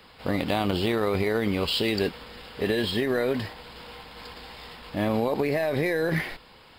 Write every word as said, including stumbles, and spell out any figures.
Bring it down to zero here and you'll see that it is zeroed. And what we have here